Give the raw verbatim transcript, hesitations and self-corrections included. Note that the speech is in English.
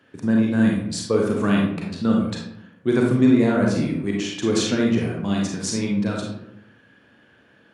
with many names both of rank and note, with a familiarity which to a stranger might have seemed out of